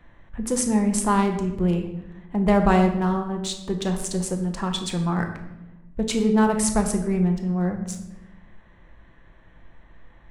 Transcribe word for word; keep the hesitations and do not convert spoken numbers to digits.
Princess Mary sighed deeply, and thereby acknowledged the justice of Natasha's remark, but she did not express agreement in words.